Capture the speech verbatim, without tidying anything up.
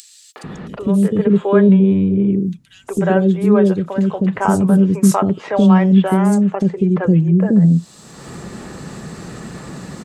Eu não tenho telefone do Brasil, às vezes fica mais complicado, mas assim, o fato de ser online já facilita a vida, né?